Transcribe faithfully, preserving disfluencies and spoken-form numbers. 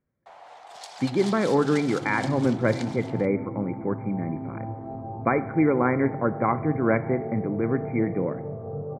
Begin by ordering your at-home impression kit today for only fourteen ninety-five. Bite Clear aligners are doctor-directed and delivered to your door.